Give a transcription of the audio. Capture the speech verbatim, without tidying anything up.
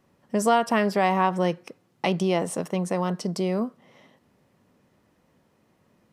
There's a lot of times where I have like ideas of things I want to do,